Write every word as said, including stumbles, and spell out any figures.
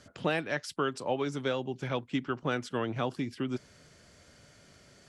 Plant experts always available to help keep your plants growing healthy through the